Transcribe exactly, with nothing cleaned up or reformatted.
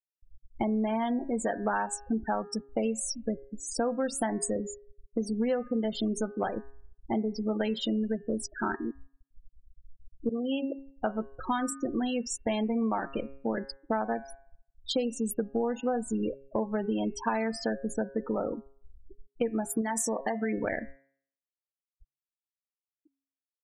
and man is at last compelled to face with his sober senses his real conditions of life and his relation with his kind. The need of a constantly expanding market for its products chases the bourgeoisie over the entire surface of the globe. It must nestle everywhere.